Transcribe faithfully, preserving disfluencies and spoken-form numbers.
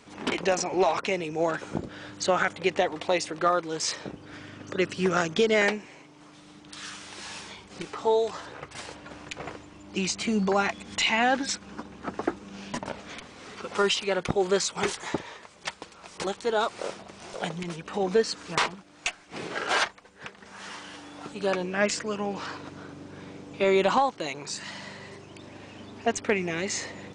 it doesn't lock anymore, so I'll have to get that replaced regardless. But if you uh, get in, you pull these two black tabs, but first you got to pull this one, lift it up, and then you pull this down. You got a nice little area to haul things. That's pretty nice.